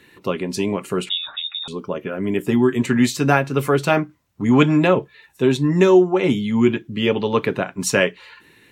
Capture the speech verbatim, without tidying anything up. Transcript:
like and seeing what first look like. I mean, if they were introduced to that to the first time, we wouldn't know. There's no way you would be able to look at that and say,